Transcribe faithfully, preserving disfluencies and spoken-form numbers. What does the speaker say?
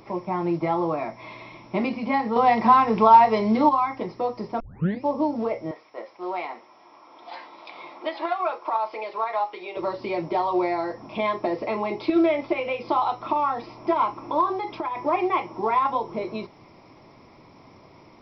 County, Delaware. N B C ten's Luann Kahn is live in Newark and spoke to some people who witnessed this. Luann. This railroad crossing is right off the University of Delaware campus, and when two men say they saw a car stuck on the track right in that gravel pit you